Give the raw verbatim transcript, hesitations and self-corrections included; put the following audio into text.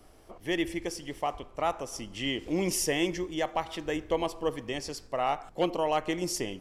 verifica se de fato trata-se de um incêndio e a partir daí toma as providências para controlar aquele incêndio.